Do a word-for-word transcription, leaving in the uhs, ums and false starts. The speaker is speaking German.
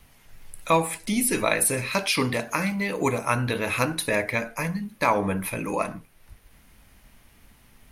Auf diese Weise hat schon der eine oder andere Handwerker einen Daumen verloren.